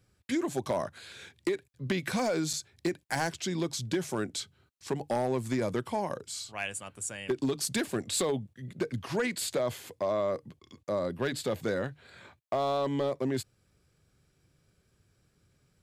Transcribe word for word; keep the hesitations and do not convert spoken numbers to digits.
Beautiful car. It because it actually looks different from all of the other cars. Right, it's not the same. It looks different. So great stuff. Uh, uh, great stuff there. Um, let me.